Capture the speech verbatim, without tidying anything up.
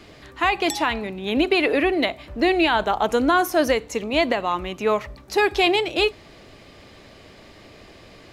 Her geçen gün yeni bir ürünle dünyada adından söz ettirmeye devam ediyor. Türkiye'nin ilk